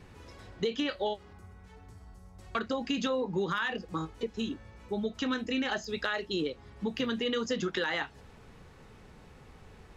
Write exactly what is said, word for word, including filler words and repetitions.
देखिए, औरतों की जो गुहार थी वो मुख्यमंत्री ने अस्वीकार की है, मुख्यमंत्री ने उसे झुटलाया।